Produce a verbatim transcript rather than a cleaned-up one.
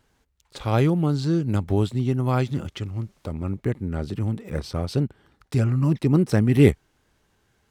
ژھاییو منزٕ نہٕ بوزنہٕ ینہٕ واجنہِ أچھن ہُند تمن پیٹھ نظرِ ہُند احساسن تیلنوو تِمن ژمہِ ریہہ ۔